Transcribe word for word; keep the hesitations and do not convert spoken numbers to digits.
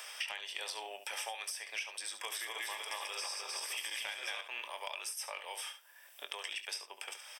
Wahrscheinlich eher so performance-technisch haben sie super viel gemacht, alles, also viele kleine Sachen, aber alles zahlt auf eine deutlich bessere Performance.